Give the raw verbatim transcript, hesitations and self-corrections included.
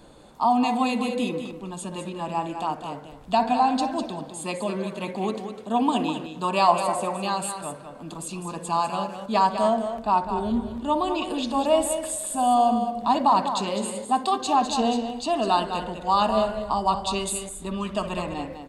Au nevoie de timp până să devină realitate. Dacă la începutul secolului trecut românii doreau să se unească într-o singură țară, iată că acum românii își doresc să aibă acces la tot ceea ce celelalte popoare au acces de multă vreme.